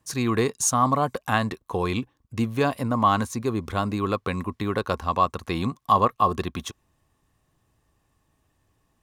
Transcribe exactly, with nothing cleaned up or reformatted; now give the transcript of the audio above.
ശ്രീയുടെ Samrat and coil ദിവ്യ എന്ന മാനസിക വിഭ്രാന്തിയുള്ള പെൺകുട്ടിയുടെ കഥാപാത്രത്തെയും അവർ അവതരിപ്പിച്ചു.